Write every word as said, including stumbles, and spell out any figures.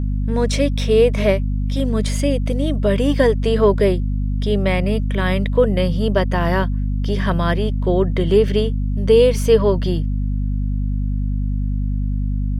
मुझे खेद है कि मुझसे इतनी बड़ी गलती हो गई कि मैंने क्लाइंट को नहीं बताया कि हमारी कोड डिलीवरी देर से होगी।